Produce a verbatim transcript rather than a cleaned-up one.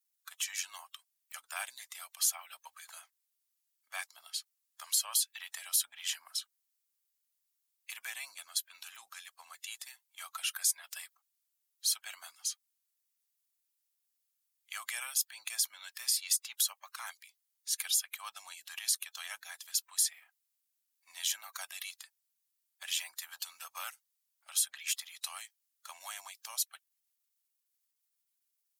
kad šis žinotų, jog dar neatėjo pasaulio pabaiga. Betmenas, tamsos riterio sugrįžimas. Ir be rentgeno spindulių gali pamatyti, jog kažkas ne taip. Supermenas. Jau geras penkias minutės jis typso pakampį, skersakiuodama į duris kitoje gatvės pusėje. Nežino, ką daryti. Ar žengti vidun dabar, ar sugrįžti rytoj, kamuojamai tos pat...